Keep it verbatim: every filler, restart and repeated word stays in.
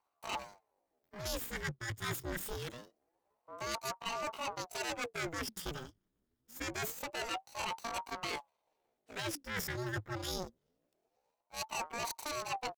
ଦୁଇଶହ ପଚାଶ ମସିହାରେ ଦୁଇଟି ପ୍ରମୁଖ ବିଚାରଗତ ଗୋଷ୍ଠୀରେ ସଦସ୍ୟତା ଲକ୍ଷ୍ୟ ରଖିନଥିବା ରାଷ୍ଟ୍ର ସମୂହକୁ ନେଇ ଏକ ଗୋଷ୍ଠୀଗତ